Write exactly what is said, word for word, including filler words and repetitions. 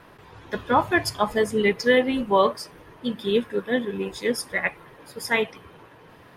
The profits of his literary works he gave to the religious tract society.